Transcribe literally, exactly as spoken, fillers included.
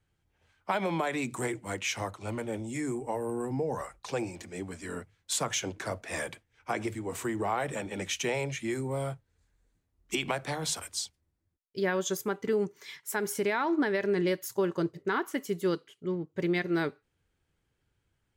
I'm a mighty great white shark, Lemon, and you are a remora, clinging to me with your suction cup head. I give you a free ride, and in exchange, you uh, eat my parasites. Я уже смотрю сам сериал, наверное, лет сколько он, пятнадцать идет, ну, примерно